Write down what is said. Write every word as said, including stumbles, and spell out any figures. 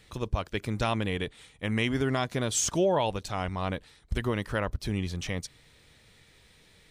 the puck. They can dominate it. And maybe they're not going to score all the time on it, but they're going to create opportunities and chances.